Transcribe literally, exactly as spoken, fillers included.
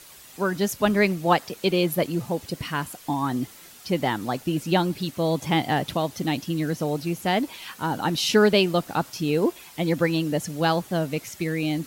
we're just wondering what it is that you hope to pass on to them, like these young people, ten, uh, twelve to nineteen years old, you said. Uh, I'm sure they look up to you, and you're bringing this wealth of experience